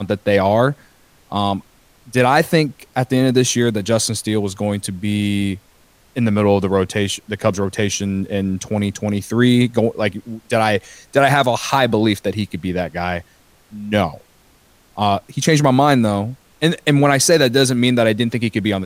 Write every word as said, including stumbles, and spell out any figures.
that they are. Um, did I think at the end of this year that Justin Steele was going to be in the middle of the rotation, the Cubs rotation in twenty twenty-three? Go, like, did I did I have a high belief that he could be that guy? No. Uh, he changed my mind though, and and when I say that, doesn't mean that I didn't think he could be on